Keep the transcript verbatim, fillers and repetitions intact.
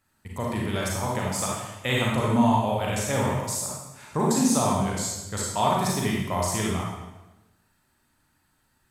kotibileistä hokemassa, eihän toi maa ole edes Euroopassa. Ruksin saa myös, jos artisti vinkkaa silmään.